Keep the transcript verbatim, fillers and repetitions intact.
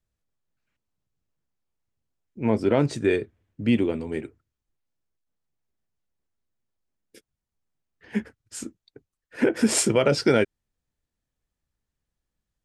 まずランチでビールが飲める。す、素晴らしくない？